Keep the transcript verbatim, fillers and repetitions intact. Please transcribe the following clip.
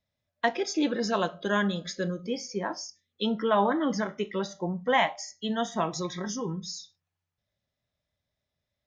Aquests llibres electrònics de notícies inclouen els articles complets i no sols els resums.